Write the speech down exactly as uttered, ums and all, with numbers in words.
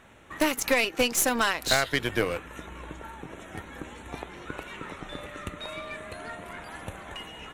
That's great. Thanks so much. Happy to do it.